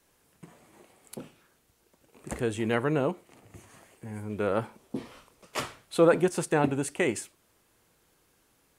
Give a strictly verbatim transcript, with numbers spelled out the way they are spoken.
because you never know. And uh, so that gets us down to this case.